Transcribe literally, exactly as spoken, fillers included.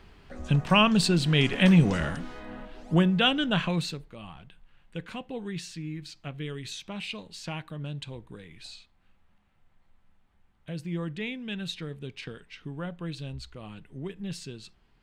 and promises made anywhere, when done in the house of God, the couple receives a very special sacramental grace. As the ordained minister of the church who represents God witnesses